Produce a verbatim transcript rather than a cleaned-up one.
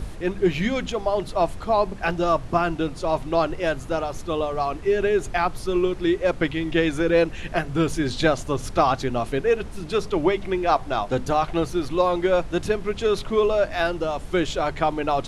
in huge amounts of cob and the abundance of non-heads that are still around. It is absolutely epic in K Z N, and this is just the starting of it. It's just awakening up now. The darkness is longer, the temperature is cooler, and the fish are coming out